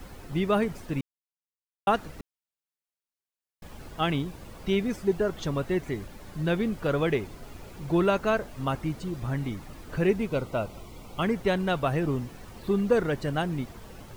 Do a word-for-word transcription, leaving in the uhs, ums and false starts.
विवाहित स्त्री सात आणि तेवीस लिटर क्षमतेचे नवीन करवडे गोलाकार मातीची भांडी खरेदी करतात आणि त्यांना बाहेरून सुंदर रचनांनी